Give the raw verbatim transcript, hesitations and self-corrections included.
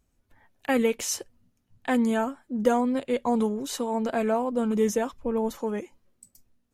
Alex, Anya, Dawn et Andrew se rendent alors dans le désert pour le retrouver.